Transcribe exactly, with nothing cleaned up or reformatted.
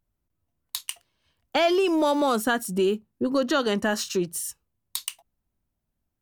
Early momo on Saturday, we go jog enter street.